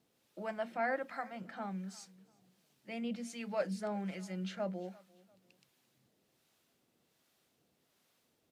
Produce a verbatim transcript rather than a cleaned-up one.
when the fire department comes, they need to see what zone is in trouble.